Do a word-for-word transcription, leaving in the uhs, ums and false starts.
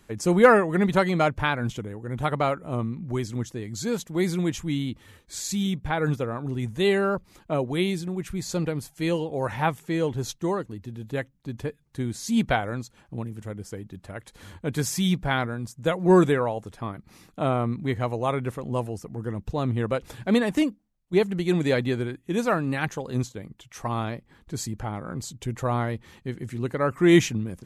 So we are we're going to be talking about patterns today. We're going to talk about um, ways in which they exist, ways in which we see patterns that aren't really there, uh, ways in which we sometimes fail or have failed historically to detect, detect to see patterns. I won't even try to say detect, uh, to see patterns that were there all the time. Um, we have a lot of different levels that we're going to plumb here. But, I mean, I think we have to begin with the idea that it is our natural instinct to try to see patterns, to try, if, if you look at our creation myth,